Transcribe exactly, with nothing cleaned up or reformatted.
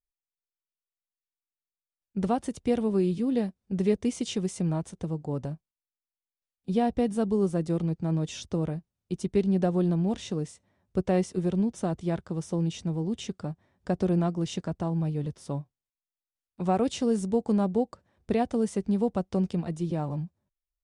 двадцать первого июля две тысячи восемнадцатого года. Я опять забыла задернуть на ночь шторы, и теперь недовольно морщилась, пытаясь увернуться от яркого солнечного лучика, который нагло щекотал мое лицо. Ворочалась сбоку на бок, пряталась от него под тонким одеялом,